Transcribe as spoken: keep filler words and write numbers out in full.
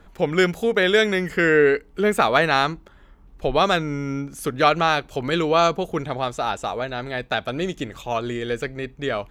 ผมลืมพูดไปเรื่องนึงคือเรื่องสระว่ายน้ำผมว่ามันสุดยอดมากผมไม่รู้ว่าพวกคุณทำความสะอาดสระว่ายน้ำไงแต่มันไม่มีกลิ่นคลอรีนเลยสักนิดเดียว